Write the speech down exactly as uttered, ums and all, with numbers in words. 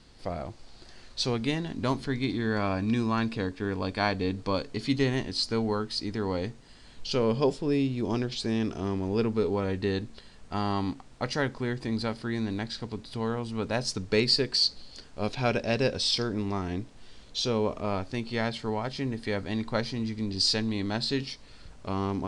file. So again, don't forget your uh, new line character like I did, but if you didn't, it still works either way. So hopefully you understand um, a little bit what I did. Um, I'll try to clear things up for you in the next couple of tutorials, but that's the basics of how to edit a certain line. So uh, thank you guys for watching. If you have any questions, you can just send me a message. Um,